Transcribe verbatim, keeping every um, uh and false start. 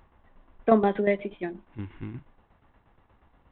toma su decisión. Uh-huh.